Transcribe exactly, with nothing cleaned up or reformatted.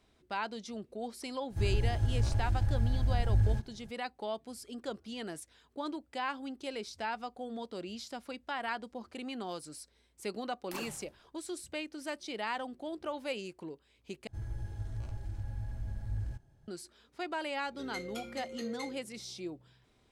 de um curso em Louveira e estava a caminho do aeroporto de Viracopos, em Campinas, quando o carro em que ele estava com o motorista foi parado por criminosos. Segundo a polícia, os suspeitos atiraram contra o veículo. Ricardo foi baleado na nuca e não resistiu.